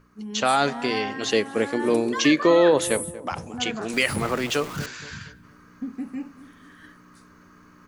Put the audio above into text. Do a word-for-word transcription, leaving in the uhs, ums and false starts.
chat que, no sé, por ejemplo, un chico, o sea, bah, un chico, un viejo, mejor dicho,